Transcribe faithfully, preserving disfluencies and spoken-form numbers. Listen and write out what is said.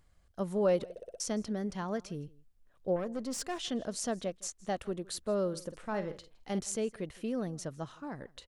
Avoid sentimentality or the discussion of subjects that would expose the private and sacred feelings of the heart.